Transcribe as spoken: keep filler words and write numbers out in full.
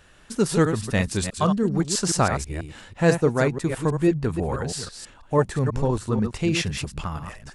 the circumstances under which society has the right to forbid divorce or to impose limitations upon it.